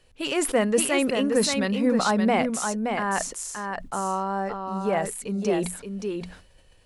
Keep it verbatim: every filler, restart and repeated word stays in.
He is then the he same then Englishman, the same whom, Englishman I met whom I met at, at uh, uh yes, indeed, yes, indeed.